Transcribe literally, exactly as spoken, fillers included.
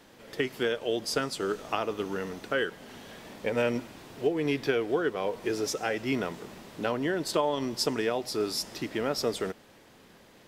take the old sensor out of the rim and tire. And then what we need to worry about is this I D number. Now when you're installing somebody else's T P M S sensor,